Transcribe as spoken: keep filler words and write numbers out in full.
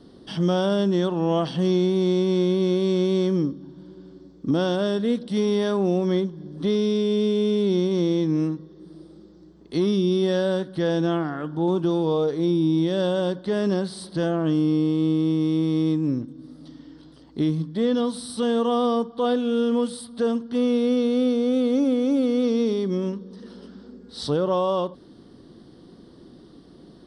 الرحمن الرحيم مالك يوم الدين إياك نعبد وإياك نستعين اهدنا الصراط المستقيم صراط